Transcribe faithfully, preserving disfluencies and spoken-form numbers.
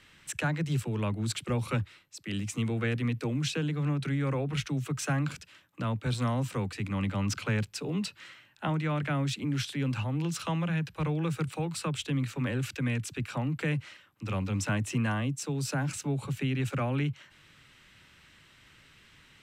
Gegen die Vorlage ausgesprochen. Das Bildungsniveau werde mit der Umstellung auf noch drei Jahre Oberstufe gesenkt und auch die Personalfrage sei noch nicht ganz geklärt. Und auch die Aargauische Industrie- und Handelskammer hat Parolen für die Volksabstimmung vom elften März bekannt gegeben. Unter anderem sagt sie Nein zu sechs Wochen Ferien für alle.